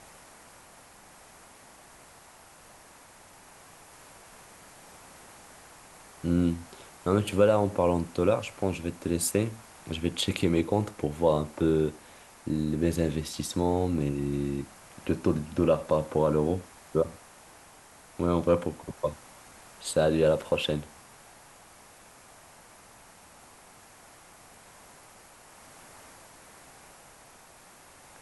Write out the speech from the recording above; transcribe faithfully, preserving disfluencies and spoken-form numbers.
Hmm. Non, mais tu vois, là, en parlant de dollars, je pense que je vais te laisser. Je vais checker mes comptes pour voir un peu les- mes investissements, mes... le taux du dollar par rapport à l'euro. Tu vois. Ouais, en vrai, pourquoi pas. Salut, à la prochaine.